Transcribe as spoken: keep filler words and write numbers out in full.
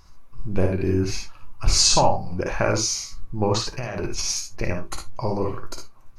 than it is a song that has most added stamped all over it.